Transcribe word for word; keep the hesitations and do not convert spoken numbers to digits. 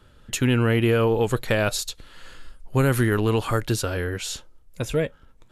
TuneIn Radio, Overcast, whatever your little heart desires. That's right.